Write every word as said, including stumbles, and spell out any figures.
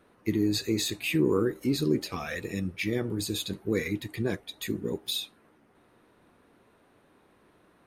It is a secure, easily tied, and jam-resistant way to connect two ropes.